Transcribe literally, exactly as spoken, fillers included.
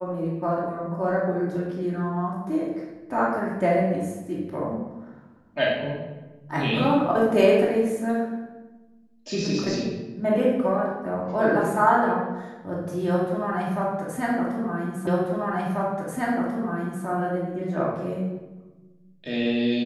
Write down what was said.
Mi ricordo ancora quel giochino tic tac, il tennis tipo. Ecco, Ecco, sì, o il Tetris, sì, sì, sì, sì. me li ricordo. O la sala, oddio, tu non hai fatto, sei andato mai in sala, tu non hai fatto, sei andato mai in sala dei videogiochi?